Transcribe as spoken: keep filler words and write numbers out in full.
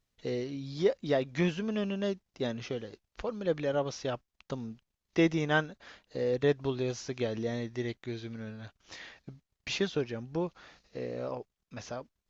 E, ya, ya gözümün önüne yani şöyle Formula bir arabası yaptım dediğin an e, Red Bull yazısı geldi yani direkt gözümün önüne. Bir şey soracağım. Bu e, o- mesela